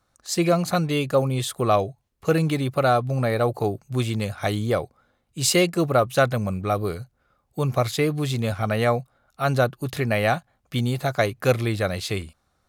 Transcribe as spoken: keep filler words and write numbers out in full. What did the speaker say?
सिगांसान्दि गावनि स्कुलाव फोरोंगिरिफोरा बुंनाय रावखौ बुजिनो हायियाव इसे गोब्राब जादोंमोनब्लाबो उनफारसे बुजिनो हानायाव आनजाद उथ्रिनाया बिनि थाखाय गोरलै जानायसै।